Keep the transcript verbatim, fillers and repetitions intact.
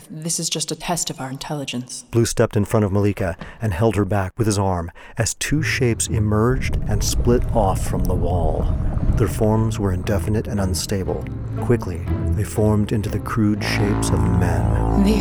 This is just a test of our intelligence. Blue stepped in front of Malika and held her back with his arm as two shapes emerged and split off from the wall. Their forms were indefinite and unstable. Quickly, they formed into the crude shapes of men. They